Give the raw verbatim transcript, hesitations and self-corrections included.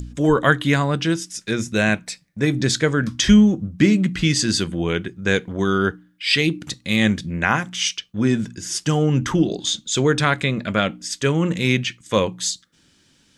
for archaeologists is that they've discovered two big pieces of wood that were shaped and notched with stone tools. So we're talking about Stone Age folks